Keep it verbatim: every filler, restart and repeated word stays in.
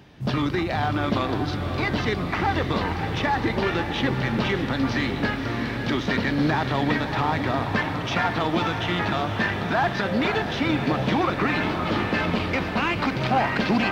Through the animals, it's incredible, chatting with a chimp and chimpanzee. To sit and natter with a tiger, chatter with a cheetah, that's a neat achievement, you'll agree. If I could talk to the